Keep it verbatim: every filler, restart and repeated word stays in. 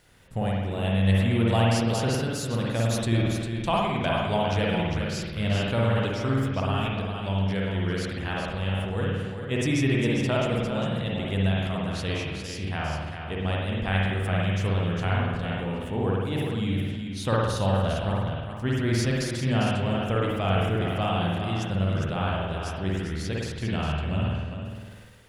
point, Glenn, and if you would like some assistance when it comes to talking about longevity risk and uncovering the truth behind longevity risk and how to plan for it, it's easy to get in touch with Glenn and begin that conversation to see how it might impact your financial and retirement plan going forward if you start to solve that problem. three three six, two nine one, three five three five is the number to dial. That's three three six, two nine one,